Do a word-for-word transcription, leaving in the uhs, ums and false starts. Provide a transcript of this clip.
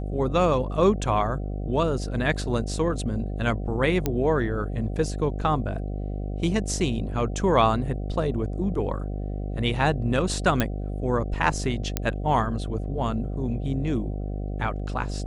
For though Ottar was an excellent swordsman and a brave warrior in physical combat, he had seen how Turan had played with Udor, and he had no stomach for a passage at arms with one whom he knew outclassed